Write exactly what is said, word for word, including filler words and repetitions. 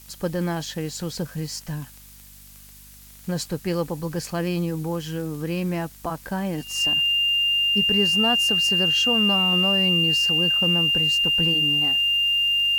Господа нашего Иисуса Христа. Наступило по благословению Божию время покаяться и признаться в совершенном мною неслыханном преступлении.